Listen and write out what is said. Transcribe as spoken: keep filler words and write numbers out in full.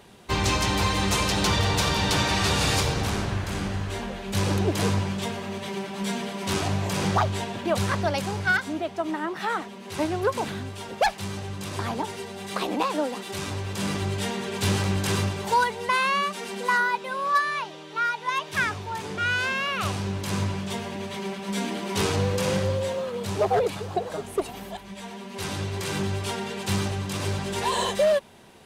เดี๋ยวค่ะตัวอะไรขึ้นคะมีเด็กจมน้ำค่ะไปเร็วลูกตายแล้วตายแน่เลยอ่ะคุณแม่รอด้วยรอด้วยค่ะคุณแม่